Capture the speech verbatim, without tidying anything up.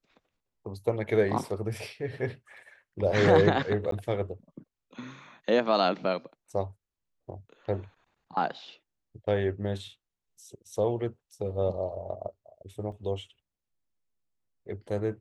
طب استنى كده اقيس صح. فخدتي. لا، هي يبقى يبقى الفخدة. هي فعلا الفخدة. صح. صح. حلو. عاش. طيب ماشي. ث- ثورة آه، ألفين وحداشر ابتدت